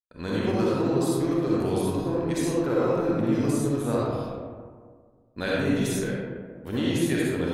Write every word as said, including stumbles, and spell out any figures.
На него дохнуло спёртым воздухом и сладковатым гнилостным запахом. На дне диска, в неестественных